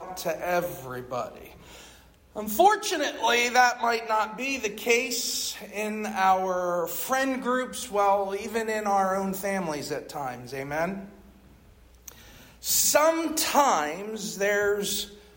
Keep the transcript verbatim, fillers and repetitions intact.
to everybody. Unfortunately, that might not be the case in our friend groups, well, even in our own families at times, amen? Sometimes there's